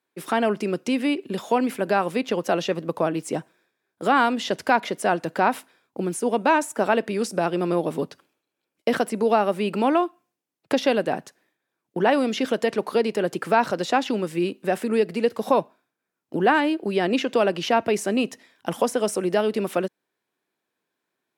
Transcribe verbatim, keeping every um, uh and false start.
מבחן האולטימטיבי לכל מפלגה ערבית שרוצה לשבת בקואליציה. רע"מ שתקה כשצה"ל תקף, ומנסור עבאס קרא לפיוס בערים המעורבות. איך הציבור הערבי יגמול לו? קשה לדעת. אולי הוא ימשיך לתת לו קרדיט על התקווה החדשה שהוא מביא, ואפילו יגדיל את כוחו. אולי הוא יעניש אותו על הגישה הפייסנית, על חוסר הסולידריות עם הפלסטינים.